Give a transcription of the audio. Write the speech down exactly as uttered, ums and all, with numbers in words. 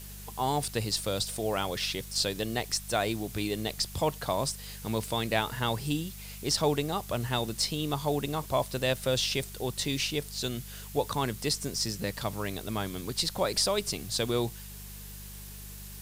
after his first four-hour shift. So the next day will be the next podcast, and we'll find out how he is holding up and how the team are holding up after their first shift or two shifts, and what kind of distances they're covering at the moment, which is quite exciting. So we'll